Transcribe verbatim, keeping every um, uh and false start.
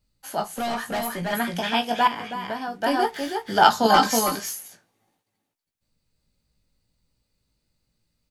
في افراح، بس ان انا كحاجه بقى احبها وكده لا خالص.